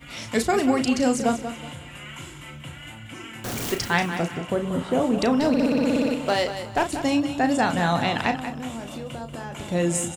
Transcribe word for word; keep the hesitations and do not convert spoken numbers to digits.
There's probably more details about the time of us recording the show. We don't know yet. But that's the thing. That is out now. And I don't know how I feel about that because